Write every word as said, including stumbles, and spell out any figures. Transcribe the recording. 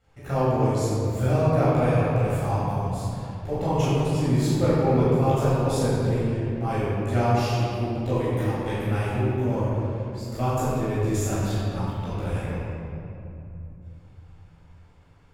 Cowboys veľká prehra pre Falcons. Po tom, čo pustili Super Bowl dvadsaťosem tri, majú ďalší punktový comeback na ich úkor z dvadsaťdeväť desať na túto prehru.